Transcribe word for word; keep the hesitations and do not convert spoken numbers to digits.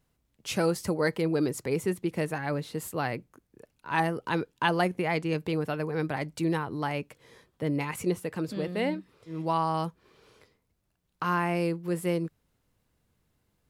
chose to work in women's spaces because I was just like, I I'm, I like the idea of being with other women, but I do not like the nastiness that comes mm. with it. And while I was in